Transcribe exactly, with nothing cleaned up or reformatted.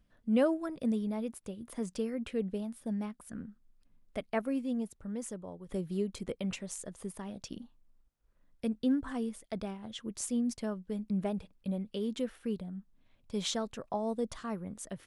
No one in the United States has dared to advance the maxim that everything is permissible with a view to the interests of society. An impious adage which seems to have been invented in an age of freedom to shelter all the tyrants of